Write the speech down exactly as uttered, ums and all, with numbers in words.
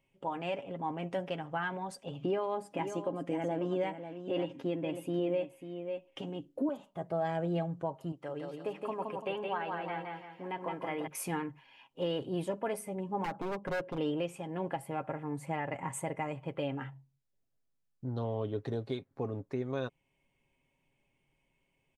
poner el momento en que nos vamos, es Dios, que Dios, así como te da la vida, da la vida Él es quien decide, es quien decide, que me cuesta todavía un poquito, ¿viste? ¿viste? Es como, como que tengo, tengo ahí una, una, una contradicción. Eh, y yo por ese mismo motivo creo que la Iglesia nunca se va a pronunciar acerca de este tema. No, yo creo que por un tema